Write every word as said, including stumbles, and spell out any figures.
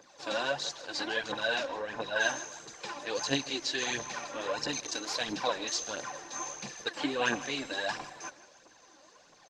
first, as in over there or over there. It will take you to, well, it'll take you to the same place, but the key won't be there.